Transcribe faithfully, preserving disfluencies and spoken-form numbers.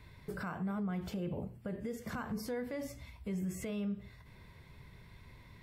cotton on my table, but this cotton surface is the same